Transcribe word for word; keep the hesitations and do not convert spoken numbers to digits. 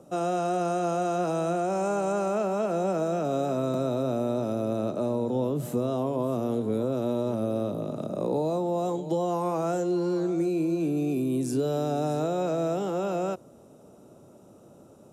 رفعها ووضع الميزان